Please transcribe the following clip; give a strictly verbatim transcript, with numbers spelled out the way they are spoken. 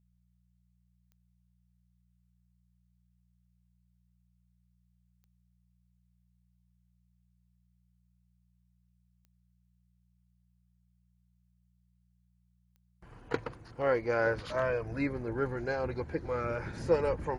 Alright guys, I am leaving the river now to go pick my son up from